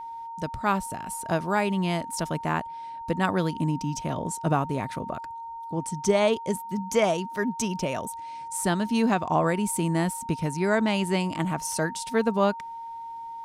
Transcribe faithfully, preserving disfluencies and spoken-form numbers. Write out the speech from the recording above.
the process of writing it, stuff like that, but not really any details about the actual book. Well, today is the day for details. Some of you have already seen this because you're amazing and have searched for the book.